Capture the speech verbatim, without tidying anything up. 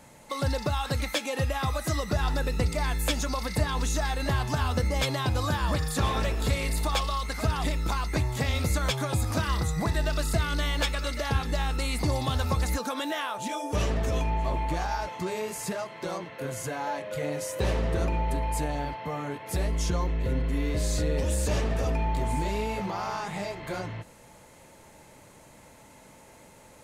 In the bow, they can figure it out. What's all about? Maybe they got syndrome of a down. We're shouting out loud that they not allowed. Retarded kids follow the cloud. Hip hop became circus of clowns. With the double sound, and I got no doubt that these new motherfuckers still coming out. You're welcome. Oh God, please help them, cause I can't step them. The temper tantrum in this shit. Who sent them? Give me my handgun.